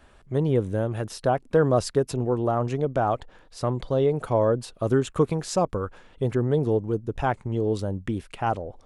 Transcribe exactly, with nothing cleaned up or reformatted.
Many of them had stacked their muskets and were lounging about, some playing cards, others cooking supper, intermingled with the pack mules and beef cattle.